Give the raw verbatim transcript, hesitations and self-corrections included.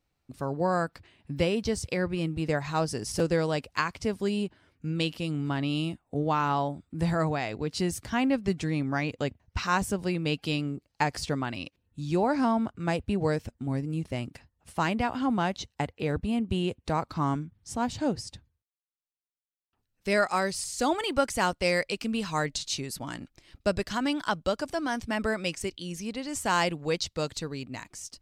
for work, they just Airbnb their houses. So they're like actively making money while they're away, which is kind of the dream, right? Like passively making extra money. Your home might be worth more than you think. Find out how much at airbnb.com slash host. There are so many books out there, it can be hard to choose one. But becoming a Book of the Month member makes it easy to decide which book to read next.